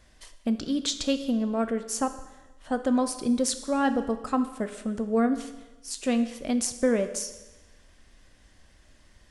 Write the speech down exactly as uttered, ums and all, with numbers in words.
and each taking a moderate sup, felt the most indescribable comfort from the warmth, strength, and spirits